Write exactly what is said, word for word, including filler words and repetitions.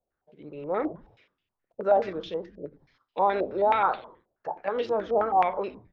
kriegen, ne? Solche Geschichten. Und ja, da kann mich das schon auch und